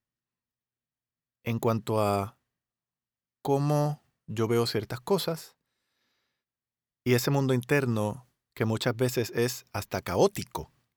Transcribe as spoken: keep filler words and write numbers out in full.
en cuanto a cómo yo veo ciertas cosas y ese mundo interno que muchas veces es hasta caótico,